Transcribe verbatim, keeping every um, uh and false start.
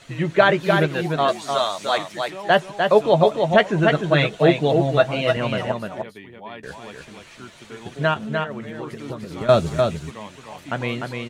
You've got to even this up some. Like, like that's that's Oklahoma. Oklahoma Texas, Texas isn't playing Oklahoma and Hillman. Hillman. It's not not when you look at some of the others. I mean, I mean.